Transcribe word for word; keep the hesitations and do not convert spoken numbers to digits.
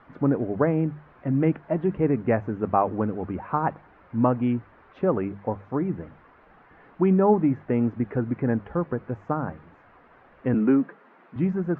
when it will rain, and make educated guesses about when it will be hot, muggy, chilly, or freezing. We know these things because we can interpret the signs. In Luke, Jesus